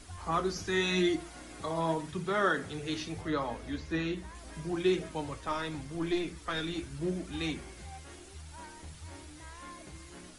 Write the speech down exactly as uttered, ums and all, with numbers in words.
How to say um, to burn in Haitian Creole? You say boule one more time. Boule. Finally, boule.